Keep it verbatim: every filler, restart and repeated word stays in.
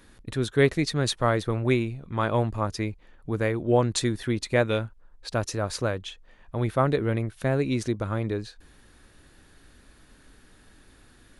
It was greatly to my surprise when we, my own party, with a one, two, three together, started our sledge, and we found it running fairly easily behind us.